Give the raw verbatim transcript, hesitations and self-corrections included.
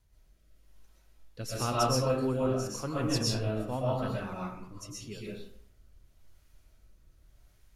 Das Fahrzeug wurde als konventioneller Vormacherrennwagen konzipiert.